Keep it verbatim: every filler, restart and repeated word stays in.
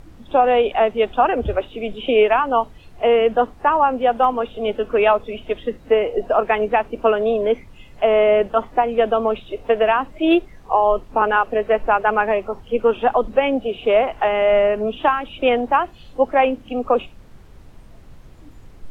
wczoraj wieczorem, czy właściwie dzisiaj rano dostałam wiadomość, nie tylko ja, oczywiście wszyscy z organizacji polonijnych dostali wiadomość z federacji od pana prezesa Adama Gajkowskiego, że odbędzie się msza święta w ukraińskim kościele.